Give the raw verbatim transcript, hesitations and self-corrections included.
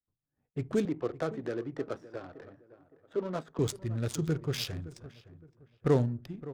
e quelli portati dalle vite passate sono nascosti nella supercoscienza, pronti